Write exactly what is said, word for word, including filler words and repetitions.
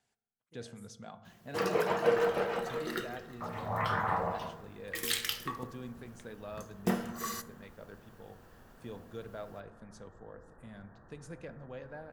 just yes. from the smell. And I think to me that is what it actually is. People doing things they love and making things that make other people feel good about life and so forth. And things that get in the way of that